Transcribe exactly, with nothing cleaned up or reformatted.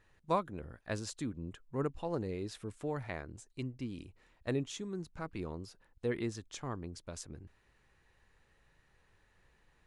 Wagner, as a student, wrote a polonaise for four hands in D, and in Schumann's Papillons there is a charming specimen.